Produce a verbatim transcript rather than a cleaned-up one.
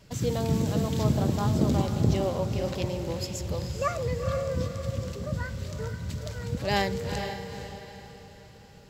Kasi ng ano ko, trangkaso, kaya medyo okay-okay na yung boses ko. Yan.